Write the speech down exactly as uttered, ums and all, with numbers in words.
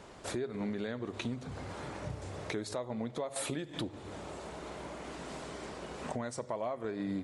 feira, não me lembro, quinta, que eu estava muito aflito com essa palavra e